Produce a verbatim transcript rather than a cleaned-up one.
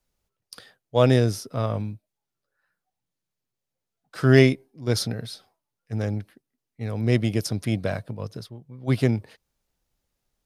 One is um, create listeners, and then, you know, maybe get some feedback about this. We can